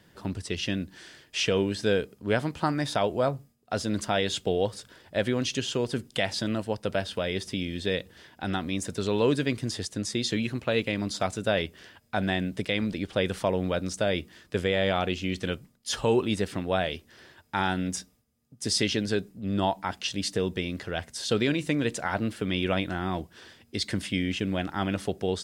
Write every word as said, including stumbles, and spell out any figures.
competition shows that we haven't planned this out well as an entire sport. Everyone's just sort of guessing of what the best way is to use it, and that means that there's a load of inconsistency. So you can play a game on Saturday, and then the game that you play the following Wednesday, the V A R is used in a totally different way, and decisions are not actually still being correct. So the only thing that it's adding for me right now is confusion when I'm in a football